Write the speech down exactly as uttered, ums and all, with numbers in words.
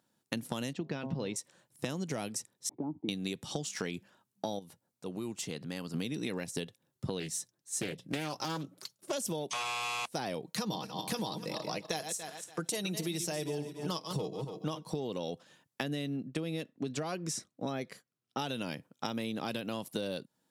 And Financial Guard police found the drugs stuffed in the upholstery of the wheelchair. The man was immediately arrested, police said. Now, um, first of all, fail. Come on, oh, come on there. Like, that's, that's pretending to be disabled, not cool, not cool at all. And then doing it with drugs, like, I don't know. I mean, I don't know if the